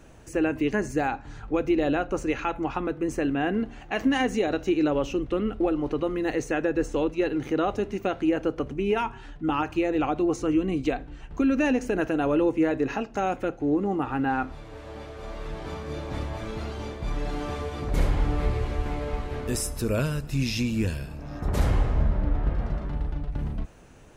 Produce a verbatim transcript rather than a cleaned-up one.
السلام في غزة. ودلالات تصريحات محمد بن سلمان أثناء زيارته إلى واشنطن والمتضمنة استعداد السعودية لانخراط في اتفاقيات التطبيع مع كيان العدو الصهيوني. كل ذلك سنتناوله في هذه الحلقة، فكونوا معنا. استراتيجيات.